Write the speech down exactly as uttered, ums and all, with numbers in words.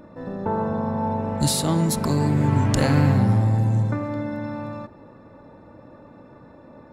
The sun's going down.